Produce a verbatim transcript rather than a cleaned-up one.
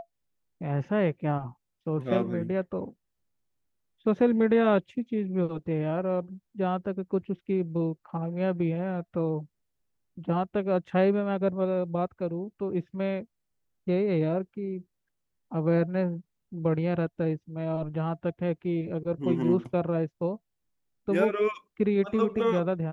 ऐसा है क्या? हाँ सोशल भाई। मीडिया तो सोशल मीडिया अच्छी चीज भी होती है यार, और जहाँ तक कुछ उसकी बु- खामियां भी हैं तो जहाँ तक अच्छाई में मैं अगर मैं बात करूँ तो इसमें यही है यार कि अवेयरनेस बढ़िया रहता है इसमें। और जहाँ तक है कि अगर हम्म कोई यूज़ हम्म। कर रहा है इसको तो वो यार वो मतलब क्रिएटिविटी ना, ज़्यादा ध्यान